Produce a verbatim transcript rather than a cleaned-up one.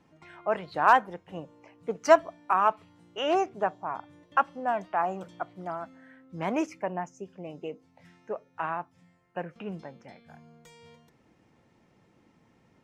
और याद रखें कि जब आप एक दफ़ा अपना टाइम अपना मैनेज करना सीख लेंगे तो आपका रूटीन बन जाएगा।